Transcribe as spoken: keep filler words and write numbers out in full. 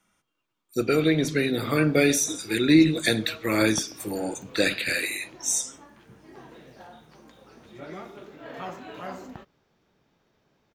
The building has been a home base of illegal enterprise for decades.